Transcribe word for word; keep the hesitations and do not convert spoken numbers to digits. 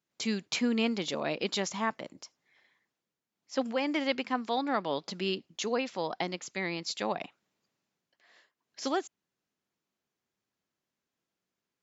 to tune into joy. It just happened. So when did it become vulnerable to be joyful and experience joy? So let's